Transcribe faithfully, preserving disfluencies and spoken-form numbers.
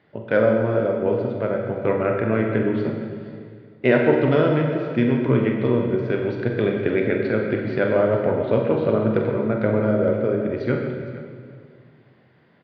o cada una de las bolsas para confirmar que no hay pelusa. Y afortunadamente se tiene un proyecto donde se busca que la inteligencia artificial lo haga por nosotros, solamente poner una cámara de alta definición.